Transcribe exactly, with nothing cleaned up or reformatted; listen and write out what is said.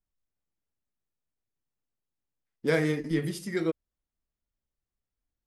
Ja, je, je wichtigere